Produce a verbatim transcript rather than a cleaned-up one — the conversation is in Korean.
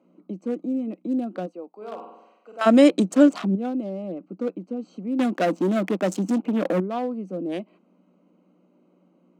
이천이 년까지였고요. 그 다음에 이천삼 년에부터 이천십이 년까지는 그러니까 시진핑이 올라오기 전에